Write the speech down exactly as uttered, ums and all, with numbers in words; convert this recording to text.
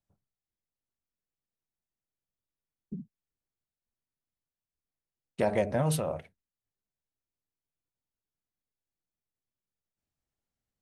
क्या कहते हैं उसे? और